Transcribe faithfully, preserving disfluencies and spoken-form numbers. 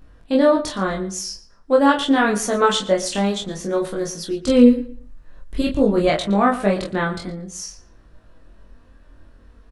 In old times, without knowing so much of their strangeness and awfulness as we do, people were yet more afraid of mountains.